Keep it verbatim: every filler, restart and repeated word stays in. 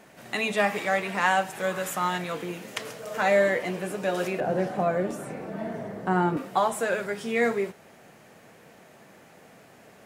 Any jacket you already have, throw this on. You'll be higher in visibility to other cars. Um, also over here, we've